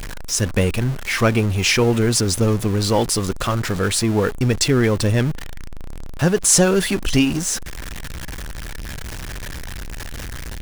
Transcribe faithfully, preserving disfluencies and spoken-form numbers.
said Bacon, shrugging his shoulders as though the results of the controversy were immaterial to him. "Have it so, if you please."